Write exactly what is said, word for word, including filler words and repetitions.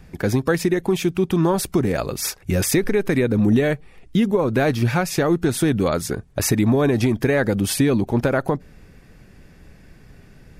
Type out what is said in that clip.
em parceria com o Instituto Nós por Elas e a Secretaria da Mulher, Igualdade Racial e Pessoa Idosa. A cerimônia de entrega do selo contará com a